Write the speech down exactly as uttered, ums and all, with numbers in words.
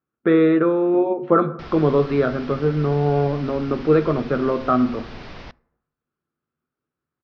pero fueron como dos días, entonces no, no, no pude conocerlo tanto.